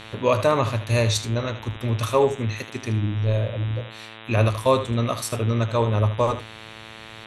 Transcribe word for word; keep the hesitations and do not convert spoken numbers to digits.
وقتها ما خدتهاش، لان انا كنت متخوف من حته ال- ال- العلاقات، وان انا اخسر ان انا اكون علاقات.